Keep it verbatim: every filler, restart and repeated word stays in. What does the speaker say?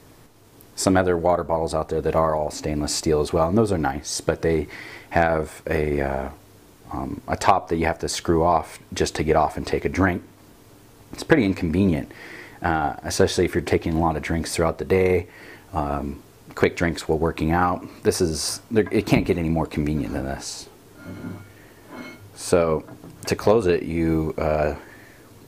some other water bottles out there that are all stainless steel as well, and those are nice, but they have a, uh, um, a top that you have to screw off just to get off and take a drink. It's pretty inconvenient, uh, especially if you're taking a lot of drinks throughout the day, um, quick drinks while working out. This is, it can't get any more convenient than this. So to close it, you uh,